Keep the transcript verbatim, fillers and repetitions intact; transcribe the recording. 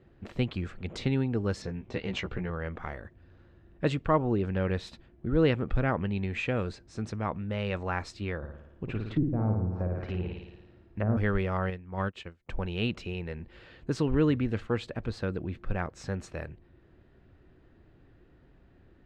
and thank you for continuing to listen to Intrapreneur Empire. As you probably have noticed, we really haven't put out many new shows since about May of last year, which was two thousand seventeen. Now here we are in March of twenty eighteen, and this will really be the first episode that we've put out since then.